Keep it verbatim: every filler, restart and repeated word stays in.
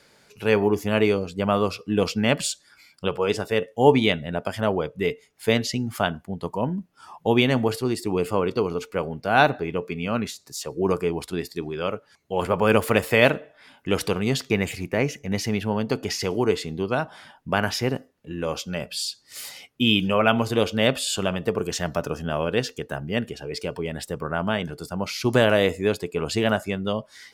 revolucionarios llamados los N E P S, lo podéis hacer o bien en la página web de fencing fan punto com o bien en vuestro distribuidor favorito. Vosotros preguntar, pedir opinión y seguro que vuestro distribuidor os va a poder ofrecer los tornillos que necesitáis en ese mismo momento, que seguro y sin duda van a ser los N E P S. Y no hablamos de los N E P S solamente porque sean patrocinadores, que también, que sabéis que apoyan este programa y nosotros estamos súper agradecidos de que lo sigan haciendo,